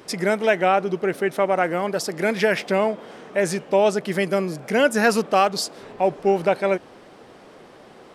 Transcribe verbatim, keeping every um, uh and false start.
Esse grande legado do prefeito Fábio Aragão, dessa grande gestão exitosa que vem dando grandes resultados ao povo daquela